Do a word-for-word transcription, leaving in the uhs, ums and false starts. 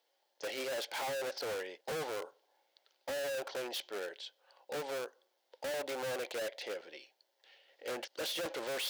that he has power and authority over all unclean spirits, over all demonic activity. And let's jump to verse